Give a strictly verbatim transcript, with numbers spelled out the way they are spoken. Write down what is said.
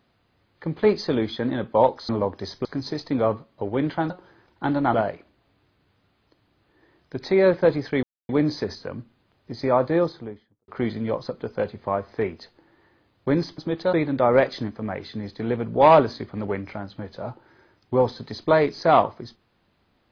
Complete solution in a box analog display consisting of a wind transfer and an relay. The T O thirty-three wind system is the ideal solution for cruising yachts up to thirty-five feet. Wind transmitter speed and direction information is delivered wirelessly from the wind transmitter, whilst the display itself is